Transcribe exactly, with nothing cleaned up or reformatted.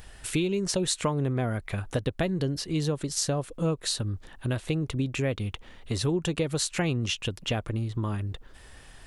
feeling so strong in America that dependence is of itself irksome and a thing to be dreaded, is altogether strange to the Japanese mind.